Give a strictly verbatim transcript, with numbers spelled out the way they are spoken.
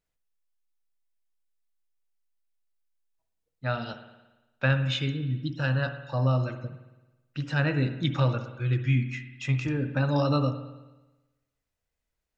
Ya ben bir şey diyeyim mi? Bir tane pala alırdım. Bir tane de ip alırdım böyle büyük. Çünkü ben o adada